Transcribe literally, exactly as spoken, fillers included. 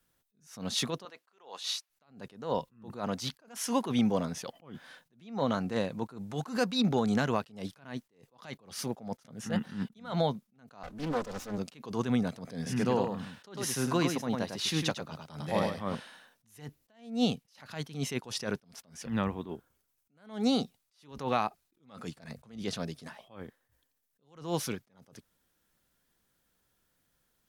その仕事で苦労したんだけど、うん、僕あの実家がすごく貧乏なんですよ。貧乏なんで僕僕が貧乏になるわけにはいかないって若い頃すごく思ってたんですね、うんうん、今もうなんか貧乏とかするの結構どうでもいいなって思ってるんですけど、うん、当時すごいそこに対して執着があったんで、はいはい、絶対に社会的に成功してやるって思ってたんですよ。なるほど。なのに仕事がうまくいかない、コミュニケーションができない、はい、これどうするってなった時